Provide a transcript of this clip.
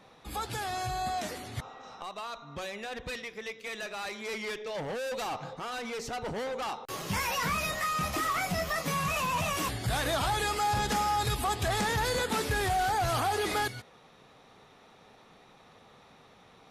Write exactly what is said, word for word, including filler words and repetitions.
अब आप बैनर पे लिख लिख के लगाइए ये तो होगा, हाँ ये सब होगा। हर हर मैदान फतेह, हर मैदान फतेह, हर